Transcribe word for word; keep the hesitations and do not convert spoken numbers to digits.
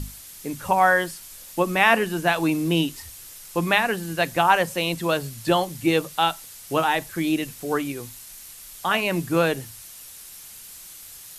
in cars. What matters is that we meet. What matters is that God is saying to us, don't give up what I've created for you. I am good.